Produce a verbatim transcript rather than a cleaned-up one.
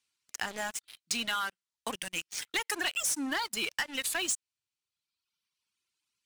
آلاف دينار أردني. لكن رئيس النادي الفيصل